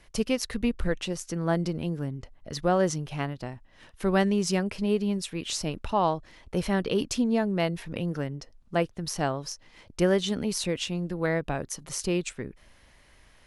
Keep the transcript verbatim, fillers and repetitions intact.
Tickets could be purchased in London, England, as well as in Canada, for when these young Canadians reached Saint Paul, they found eighteen young men from England, like themselves, diligently searching the whereabouts of the stage route.